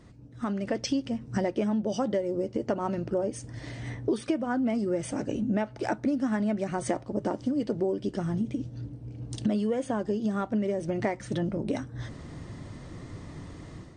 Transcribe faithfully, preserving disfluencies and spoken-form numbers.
हमने कहा ठीक है, हालांकि हम बहुत डरे हुए थे तमाम एम्प्लॉयज। उसके बाद मैं यूएस आ गई। मैं अपनी कहानी अब यहाँ से आपको बताती हूँ, ये तो बोल की कहानी थी। मैं यूएस आ गई, यहाँ पर मेरे हस्बैंड का एक्सीडेंट हो गया।